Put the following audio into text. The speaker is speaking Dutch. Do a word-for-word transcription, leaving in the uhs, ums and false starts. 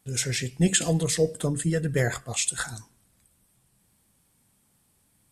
Dus er zit niks anders op dan via de bergpas te gaan.